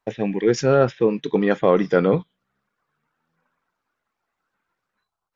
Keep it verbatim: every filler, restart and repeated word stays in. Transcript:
Las hamburguesas son tu comida favorita, ¿no?